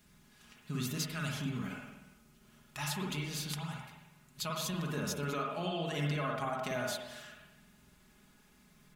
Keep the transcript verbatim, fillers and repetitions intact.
who is this kind of hero. That's what Jesus is like. So I'll just end with this. There's an old N P R podcast